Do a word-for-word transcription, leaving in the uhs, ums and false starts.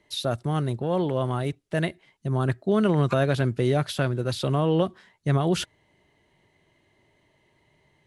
että mä oon niin kuin ollut oma itteni ja mä oon nyt kuunnellut noita aikaisempia jaksoja, mitä tässä on ollut, ja mä uskon,